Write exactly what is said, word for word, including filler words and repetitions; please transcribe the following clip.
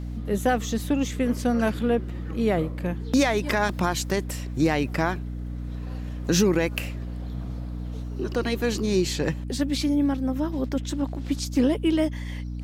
Zawsze sól święcona, chleb i jajka. Jajka, pasztet, jajka, żurek. No to najważniejsze. Żeby się nie marnowało, to trzeba kupić tyle, ile